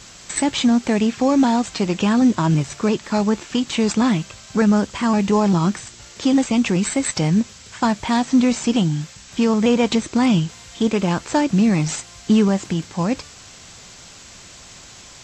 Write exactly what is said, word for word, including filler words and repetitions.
Exceptional thirty-four miles to the gallon on this great car with features like remote power door locks, keyless entry system, five passenger seating, fuel data display, heated outside mirrors, U S B port,